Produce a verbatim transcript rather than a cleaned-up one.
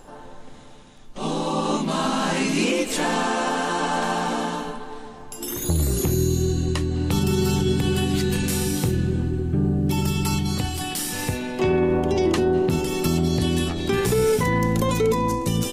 Oh, my Vita.